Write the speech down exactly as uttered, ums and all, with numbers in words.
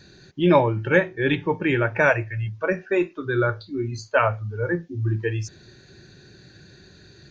Inoltre ricoprì la carica di prefetto dell'Archivio di Stato della Repubblica di